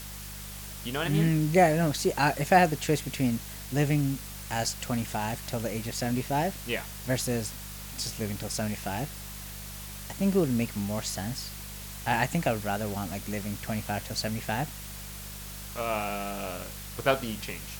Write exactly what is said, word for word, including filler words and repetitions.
You know what I mean? Mm, yeah, no, see, uh, if I had the choice between living as twenty-five till the age of seventy-five yeah. versus just living till seventy-five, I think it would make more sense. I, I think I would rather want, like, living twenty-five till seventy-five. Uh, without the change.